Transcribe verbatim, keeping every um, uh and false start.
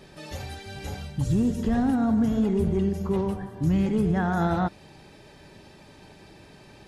ये क्या मेरे दिल को मेरे यार